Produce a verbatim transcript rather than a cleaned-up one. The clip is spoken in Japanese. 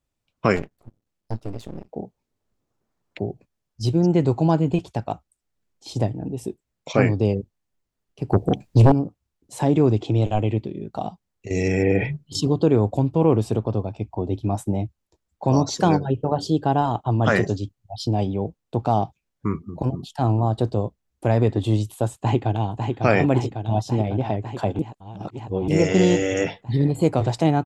はい。なんて言うんでしょうね。こう、こう、自分でどこまでできたか次第なんです。はい。なので、結構こう、自分の裁量で決められるというか、ええ仕事量をコントロールすることが結構できますね。このあ、それ、期間は忙しいから、あんまりはい。ちょっと実験はしないよとか、うん、うん、うん。この期間はちょっとプライベート充実させたいから、はい。あんまり実験はしないで早く帰るとか。そういう逆にええ自分で成果を出したいな